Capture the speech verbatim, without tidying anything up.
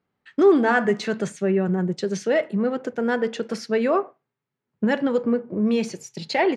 Ну, надо чё-то своё, надо чё-то своё. И мы вот это "надо чё-то своё", наверно, вот мы месяц встречались.